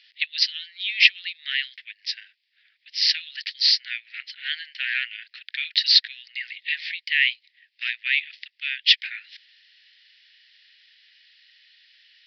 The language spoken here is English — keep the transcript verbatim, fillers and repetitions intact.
It was an unusually mild winter, with so little snow that Anne and Diana could go to school nearly every day by way of the birch path.